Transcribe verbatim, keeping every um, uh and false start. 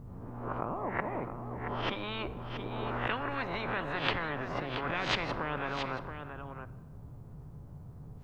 Oh, okay. He, he, Illinois defense didn't carry this team, but without Chase Brown, they don't want to.